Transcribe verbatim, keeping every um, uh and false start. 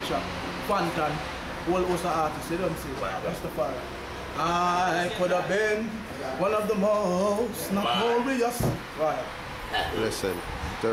Fantan, whole host of artists, you don't see Christopher. I could have been one of the most notorious. Right. Listen.